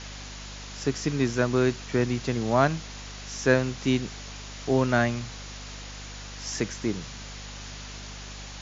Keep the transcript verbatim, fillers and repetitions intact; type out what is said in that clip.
sixteen December twenty twenty-one, seventeen oh nine sixteen.